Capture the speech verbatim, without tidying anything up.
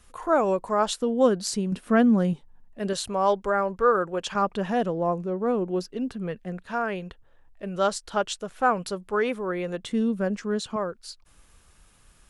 crow across the woods seemed friendly, and a small brown bird which hopped ahead along the road was intimate and kind, and thus touched the founts of bravery in the two venturous hearts.